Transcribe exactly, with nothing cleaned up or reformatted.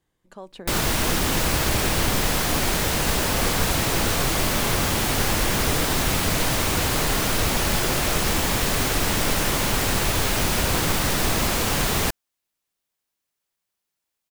Culture.